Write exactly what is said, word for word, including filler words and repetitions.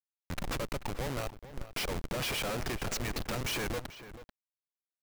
בתקופת הקורונה, שהעובדה ששאלתי את עצמי את אותם שאלות